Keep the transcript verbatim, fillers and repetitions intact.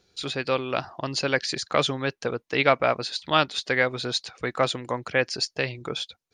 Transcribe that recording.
Otsuseid olla, on selleks siis kasum ettevõtte igapäevasest majandustegevusest või kasum konkreetsest tehingust.